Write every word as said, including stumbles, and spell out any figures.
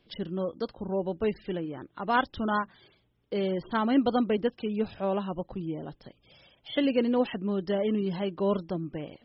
jirno dadku roobabay filayaan abaartuna saameyn badan bay dadka iyo xoolahaba ku yeelatay xilliganina waxaad moodaa inuu yahay goor dambe